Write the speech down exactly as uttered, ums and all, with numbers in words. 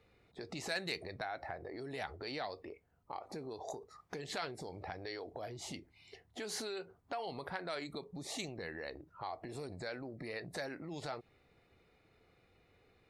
就第三点跟大家谈的有两个要点啊，这个跟上一次我们谈的有关系，就是当我们看到一个不幸的人啊，比如说你在路边在路上